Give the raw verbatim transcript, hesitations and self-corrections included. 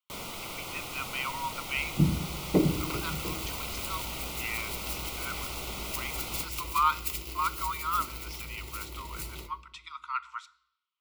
did the mayoral debate. Remember that two weeks ago? Yeah, that was great. There's just a lot, a lot going on in the city of Bristol, and there's one particular controversy.